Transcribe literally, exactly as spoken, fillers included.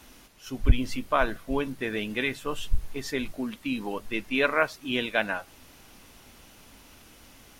Su principal fuente de ingresos es el cultivo de tierras y el ganado.